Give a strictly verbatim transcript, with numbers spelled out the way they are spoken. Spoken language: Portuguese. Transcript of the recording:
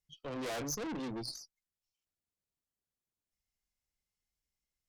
Familiares e amigos.